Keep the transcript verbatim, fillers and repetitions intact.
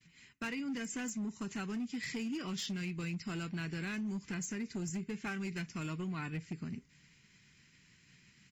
برای اون دسته از مخاطبانی که خیلی آشنایی با این طالاب ندارن مختصری توضیح بفرمایید و طالاب رو معرفی کنید.